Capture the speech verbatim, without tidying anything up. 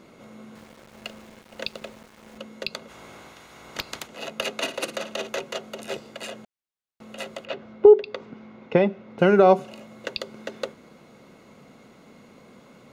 Boop. Okay, turn it off.